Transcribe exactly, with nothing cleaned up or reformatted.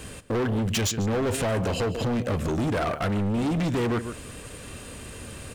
or you've just nullified the whole point of the lead out. I mean, maybe they were